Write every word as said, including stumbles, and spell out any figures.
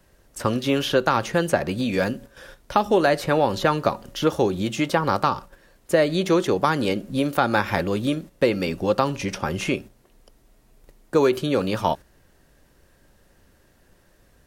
曾经是大圈仔的一员。他后来前往香港，之后移居加拿大，在一九九八年因贩卖海洛因被美国当局传讯。各位听友你好。